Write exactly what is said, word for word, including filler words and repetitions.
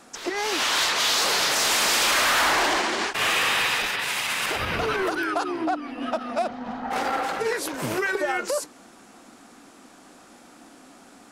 It's brilliant!